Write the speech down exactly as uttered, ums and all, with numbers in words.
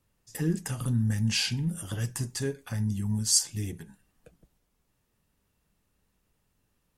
Älteren Menschen rettete ein junges Leben.